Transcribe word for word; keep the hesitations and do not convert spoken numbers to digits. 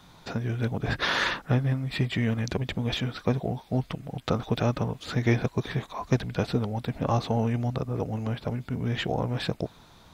さんじゅうぜん後です。来年のにせんじゅうよねん、多分一分が就活でこうと思ったので、ここであなたの政権策をかけてみたら、それでも思ってみたら、ああ、そういうもんだと思いました。嬉しく思いました。